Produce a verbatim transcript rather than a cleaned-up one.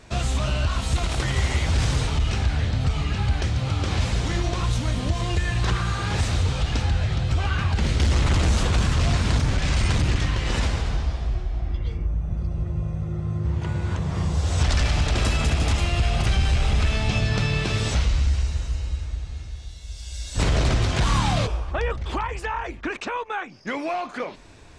Are you crazy? Could have killed me! You're welcome!